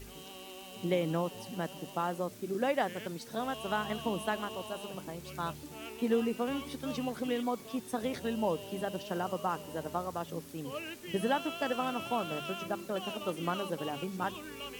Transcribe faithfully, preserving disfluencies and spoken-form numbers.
ליהנות מהתקופה הזאת, כאילו לא יודעת, אתה משתחרר מהצבא, אין לך מושג מה אתה רוצה לעשות עם החיים שלך, כאילו לפעמים פשוט אנשים הולכים ללמוד כי צריך ללמוד, כי זה השלב הבא, כי זה הדבר הבא שעושים, וזה לאו דווקא הדבר הנכון, ואני חושבת שדווקא לקחת את הזמן הזה ולהבין מה